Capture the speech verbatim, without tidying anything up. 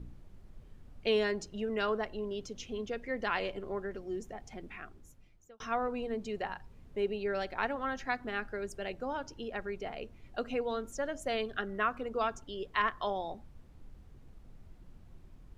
and you know that you need to change up your diet in order to lose that ten pounds. So how are we going to do that? Maybe you're like, I don't want to track macros, but I go out to eat every day. Okay, well, instead of saying I'm not going to go out to eat at all,